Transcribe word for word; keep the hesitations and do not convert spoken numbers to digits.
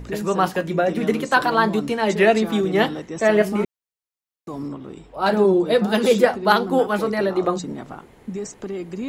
Terus gue masuk ganti baju. Jadi kita akan lanjutin aja reviewnya. Kalian lihat sendiri. Aduh, eh bukan meja, bangku maksudnya, lihat di bangku.